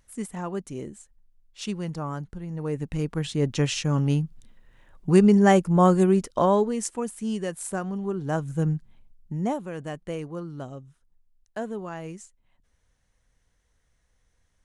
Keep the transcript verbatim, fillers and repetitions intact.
This is how it is, she went on, putting away the paper she had just shown me. Women like Marguerite always foresee that someone will love them, never that they will love. Otherwise,